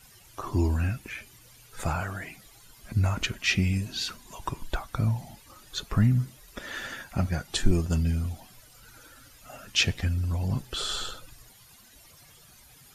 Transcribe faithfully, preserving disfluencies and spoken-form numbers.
Cool Ranch, Fiery, and Nacho Cheese, Loco Taco, Supreme. I've got two of the new uh, chicken roll-ups.